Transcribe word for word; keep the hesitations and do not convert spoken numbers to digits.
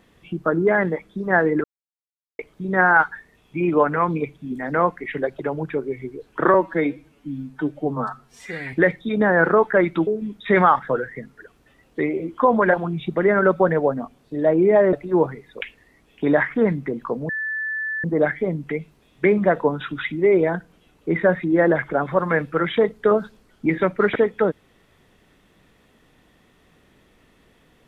municipalidad en la esquina de lo la esquina, digo, no mi esquina, ¿no? Que yo la quiero mucho, que es Roca y, y Tucumán. Sí. La esquina de Roca y Tucumán, semáforo, ejemplo. Eh, ¿Cómo la municipalidad no lo pone? Bueno, la idea de activo es eso, que la gente, el común de la gente, venga con sus ideas, esas ideas las transforma en proyectos, y esos proyectos